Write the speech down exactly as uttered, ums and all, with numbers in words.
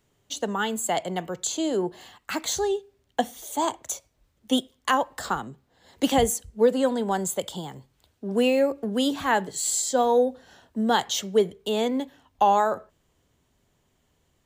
the mindset. And number two, actually affect the outcome, because we're the only ones that can. We're, we have so much within our